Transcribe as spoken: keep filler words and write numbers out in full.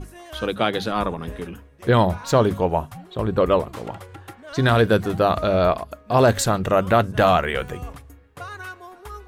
Se oli kaiken sen arvoinen kyllä. Joo, se oli kova. Se oli todella kova. Siinä oli tätä uh, Aleksandra Daddario